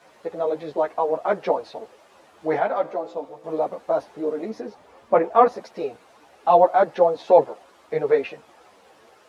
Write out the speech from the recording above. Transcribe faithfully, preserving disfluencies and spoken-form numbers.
technologies like our adjoint solver. We had adjoint solver for the past few releases, but in R sixteen, our adjoint solver innovation